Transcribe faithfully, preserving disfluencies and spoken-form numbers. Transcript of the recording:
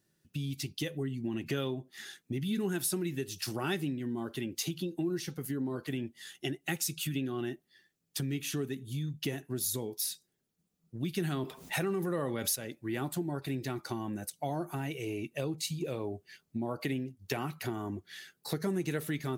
be to get where you want to go. Maybe you don't have somebody that's driving your marketing, taking ownership of your marketing and executing on it to make sure that you get results. We can help. Head on over to our website, rialto marketing dot com. That's R I A L T O marketing dot com. Click on the Get a Free Consultation